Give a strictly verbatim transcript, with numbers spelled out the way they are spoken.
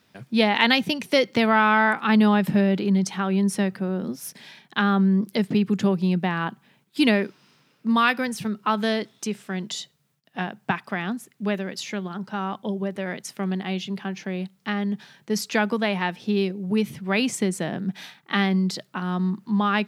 Yeah. yeah, and I think that there are, I know I've heard in Italian circles um, of people talking about, you know, migrants from other different uh, backgrounds, whether it's Sri Lanka or whether it's from an Asian country, and the struggle they have here with racism and um, my